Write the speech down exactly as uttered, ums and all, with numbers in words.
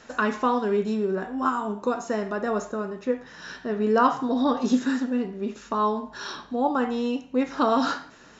I found already we were like !wow! godsend, but that was still on the trip and we laughed more even when we found more money with her